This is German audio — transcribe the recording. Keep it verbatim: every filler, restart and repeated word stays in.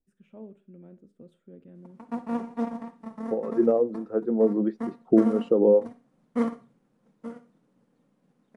geschaut? Wenn du meintest, du hast früher gerne. Boah, die Namen sind halt immer so richtig komisch, aber